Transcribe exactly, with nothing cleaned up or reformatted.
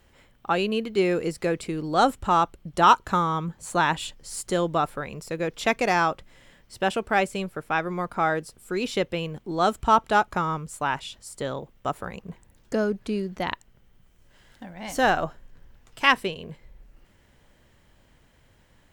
all you need to do is go to lovepop.com slash still buffering. So go check it out. Special pricing for five or more cards, free shipping, lovepop.com slash still buffering. Go do that. All right. So, caffeine.